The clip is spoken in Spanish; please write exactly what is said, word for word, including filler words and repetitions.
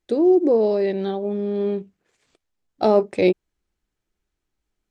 YouTube o en algún... Ah, ok.